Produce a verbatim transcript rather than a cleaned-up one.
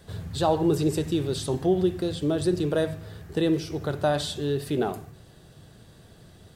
Já algumas iniciativas são públicas, mas dentro em breve teremos o cartaz final.